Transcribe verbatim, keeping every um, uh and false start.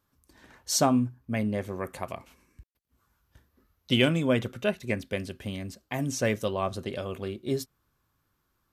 Some may never recover. The only way to protect against benzodiazepines and save the lives of the elderly is